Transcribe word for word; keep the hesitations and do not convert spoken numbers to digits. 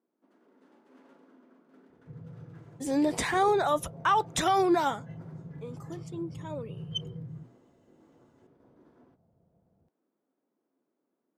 It is in the town of Altona in Clinton County.